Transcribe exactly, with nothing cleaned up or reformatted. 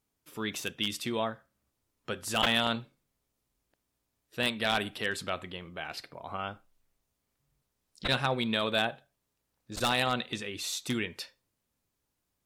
freaks that these two are. But Zion, thank God he cares about the game of basketball, huh? You know how we know that? Zion is a student